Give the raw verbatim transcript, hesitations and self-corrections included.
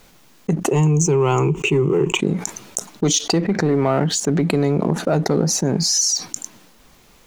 It ends around puberty, which typically marks the beginning of adolescence.